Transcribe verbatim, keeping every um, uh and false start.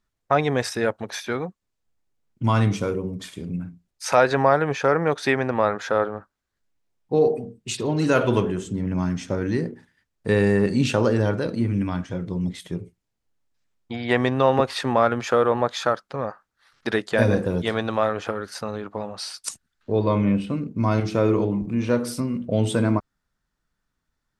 Hangi mesleği yapmak istiyordun? Mali müşavir olmak istiyorum ben. Sadece mali müşavir mi yoksa yeminli mali müşavir mi? O işte onu ileride olabiliyorsun yeminli mali müşavirliği. Ee, İnşallah ileride yeminli mali müşavir de olmak istiyorum. Yeminli olmak için mali müşavir olmak şart değil mi? Direkt yani Evet, evet. yeminli mali müşavirlik sınavına girip olamazsın. Olamıyorsun. Mali müşavir olacaksın. on sene